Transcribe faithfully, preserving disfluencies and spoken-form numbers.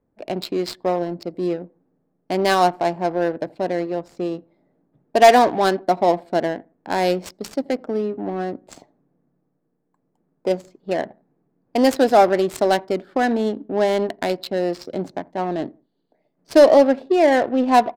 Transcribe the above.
and choose scroll into view. And now if I hover over the footer, you'll see, but I don't want the whole footer. I specifically want this here. And this was already selected for me when I chose Inspect Element. So over here, we have